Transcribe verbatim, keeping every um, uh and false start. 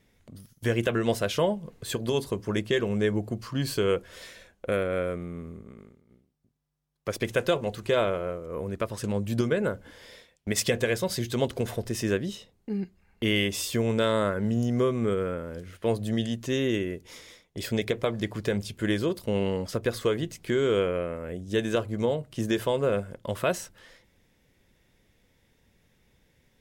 véritablement sachant, sur d'autres pour lesquels on est beaucoup plus... Euh, euh, pas spectateur, mais en tout cas, euh, on n'est pas forcément du domaine. Mais ce qui est intéressant, c'est justement de confronter ses avis. Mmh. Et si on a un minimum, euh, je pense, d'humilité et, et si on est capable d'écouter un petit peu les autres, on s'aperçoit vite qu'il euh, y a des arguments qui se défendent en face.